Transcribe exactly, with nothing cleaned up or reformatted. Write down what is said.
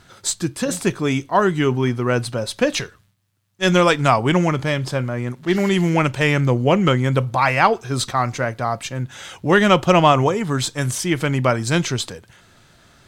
statistically, arguably the Reds' best pitcher. And they're like, no, we don't want to pay him ten million dollars. We don't even want to pay him the one million dollars to buy out his contract option. We're going to put him on waivers and see if anybody's interested.